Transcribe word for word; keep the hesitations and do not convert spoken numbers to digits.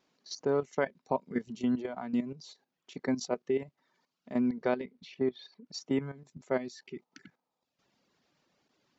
stir-fried pork with ginger onions, chicken satay, and garlic chives steamed rice cake.